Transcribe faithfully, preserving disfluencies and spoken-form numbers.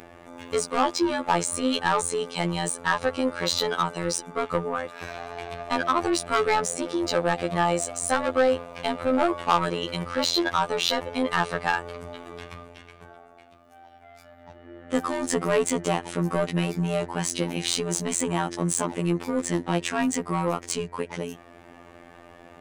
is brought to you by C L C Kenya's African Christian Authors Book Award, an authors program seeking to recognize, celebrate, and promote quality in Christian authorship in Africa. The call to greater depth from God made Neo question if she was missing out on something important by trying to grow up too quickly.